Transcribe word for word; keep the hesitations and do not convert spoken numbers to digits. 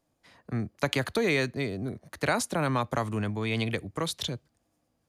Tak jak to je? Která strana má pravdu, nebo je někde uprostřed?